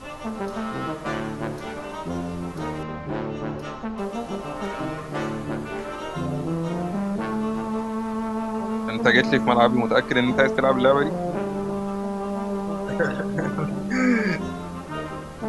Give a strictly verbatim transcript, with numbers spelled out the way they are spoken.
انت جيت لي في ملعبي، متأكد ان انت عايز تلعب اللعبة دي؟